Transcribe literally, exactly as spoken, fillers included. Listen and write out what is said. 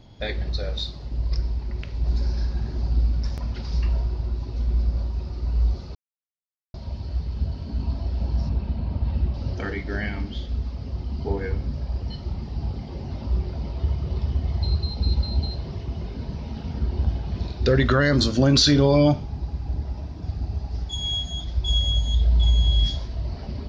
Eggman's house. Thirty grams oil. Thirty grams of linseed oil.